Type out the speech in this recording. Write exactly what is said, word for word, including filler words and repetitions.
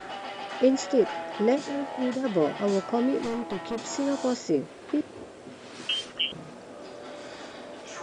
Instead, let us redouble our commitment to keep Singapore safe.